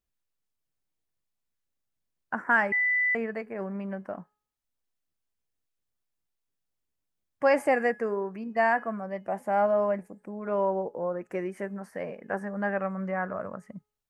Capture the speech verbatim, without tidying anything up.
Ajá, y ir de que un minuto. Puede ser de tu vida, como del pasado, el futuro, o de que dices, no sé, la Segunda Guerra Mundial o algo así.